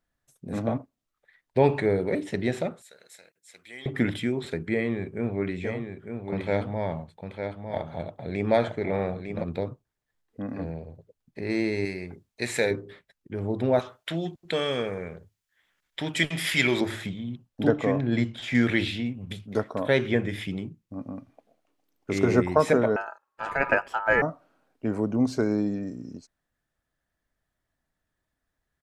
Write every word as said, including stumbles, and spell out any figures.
n'est-ce pas? Mhm. Donc, euh, oui, c'est bien ça. C'est c'est- c'est bien une culture, c'est bien une, une religion, Une, une religion, contrairement à, contrairement à, à- à l'image que à l'on l'on l'image. donne. Mhm. Euh, et et c'est, le vaudou a tout un, toute une philosophie, toute une D'accord, liturgie bi- d'accord. très bien définie. Mhm. Parce que je Et crois c'est que pas. les Vodou, c'est